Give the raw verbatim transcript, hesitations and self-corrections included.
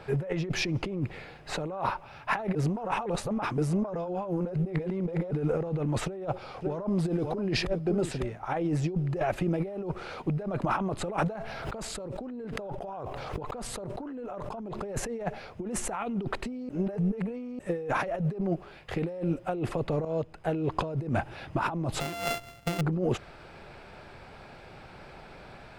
The Egyptian king صلاح حاجز مرحلة سمح بالزمرة، وهنا نتيجة لمجال الإرادة المصرية ورمز لكل شاب مصري عايز يبدع في مجاله. قدامك محمد صلاح ده كسر كل التوقعات وكسر كل الأرقام القياسية، ولسه عنده كتير نتيجة هيقدمه خلال الفترات القادمة. محمد صلاح نجم